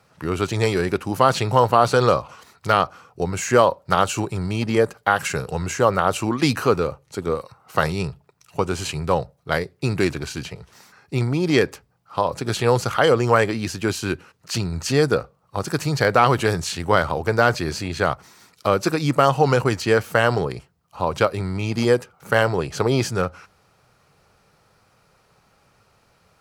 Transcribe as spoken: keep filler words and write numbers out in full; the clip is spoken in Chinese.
比如说今天有一个突发情况发生了，那我们需要拿出 immediate action， 我们需要拿出立刻的这个反应或者是行动来应对这个事情。immediate 好，这个形容词还有另外一个意思，就是紧接的。好，这个听起来大家会觉得很奇怪，好，我跟大家解释一下。呃，这个一般后面会接 family， 好，叫 immediate family， 什么意思呢？